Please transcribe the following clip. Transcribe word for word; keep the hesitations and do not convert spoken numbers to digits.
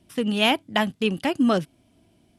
xưng i ét đang tìm cách mở